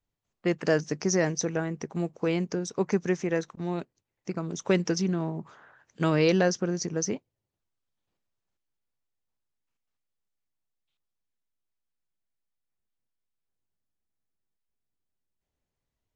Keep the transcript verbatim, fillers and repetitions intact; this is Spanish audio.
detrás de que sean solamente como cuentos o que prefieras como, digamos, cuentos y no novelas, por decirlo así.